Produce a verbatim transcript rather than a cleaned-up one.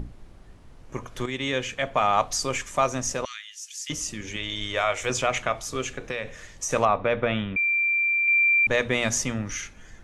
Porque tu irias. Epá, há pessoas que fazem, sei lá, exercícios e às vezes acho que há pessoas que até, sei lá, bebem, bebem assim uns.